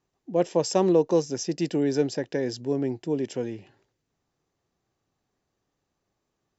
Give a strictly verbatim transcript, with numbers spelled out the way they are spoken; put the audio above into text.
But for some locals, the city tourism sector is booming too literally.